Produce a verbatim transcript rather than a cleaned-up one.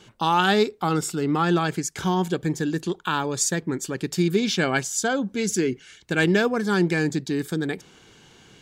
I, honestly, my life is carved up into little hour segments like a T V show. I'm so busy that I know what I'm going to do for the next